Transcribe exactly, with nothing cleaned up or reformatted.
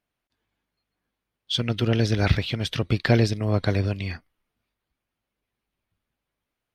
Son naturales de las regiones tropicales de Nueva Caledonia.